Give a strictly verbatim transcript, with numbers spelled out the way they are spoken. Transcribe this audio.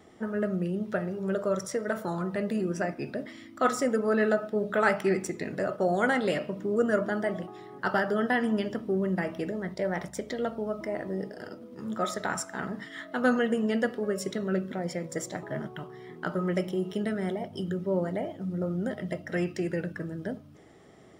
നമ്മളുടെ മെയിൻ പണി. നമ്മൾ കുറച്ച് ഇവിടെ ഫോണ്ടൻറ്റ് യൂസ് ആക്കിയിട്ട് കുറച്ച് ഇതുപോലെയുള്ള പൂക്കളാക്കി വെച്ചിട്ടുണ്ട്. അപ്പോൾ ഓണമല്ലേ, അപ്പോൾ പൂവ് നിർബന്ധമല്ലേ, അപ്പോൾ അതുകൊണ്ടാണ് ഇങ്ങനത്തെ പൂവ് ഉണ്ടാക്കിയത്. മറ്റേ വരച്ചിട്ടുള്ള പൂവൊക്കെ അത് കുറച്ച് ടാസ്ക്കാണ്. അപ്പോൾ നമ്മളുടെ ഇങ്ങനത്തെ പൂവ് വെച്ചിട്ട് നമ്മൾ ഇപ്രാവശ്യം അഡ്ജസ്റ്റ് ആക്കുകയാണ് കേട്ടോ. അപ്പോൾ നമ്മളുടെ കേക്കിൻ്റെ മേലെ ഇതുപോലെ നമ്മളൊന്ന് ഡെക്കറേറ്റ് ചെയ്തെടുക്കുന്നുണ്ട്.